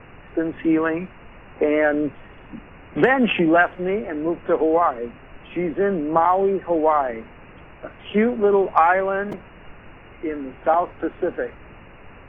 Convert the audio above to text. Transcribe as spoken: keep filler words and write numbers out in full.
distance healing. And then she left me and moved to Hawaii. She's in Maui, Hawaii, a cute little island in the South Pacific.